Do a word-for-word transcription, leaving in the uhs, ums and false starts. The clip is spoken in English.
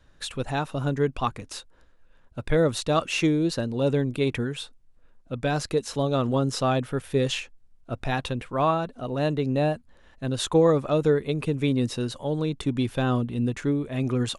with half a hundred pockets, a pair of stout shoes and leathern gaiters, a basket slung on one side for fish, a patent rod, a landing net, and a score of other inconveniences only to be found in the true angler's